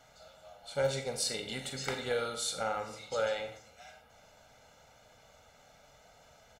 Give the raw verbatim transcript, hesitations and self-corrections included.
So as you can see, YouTube videos um, play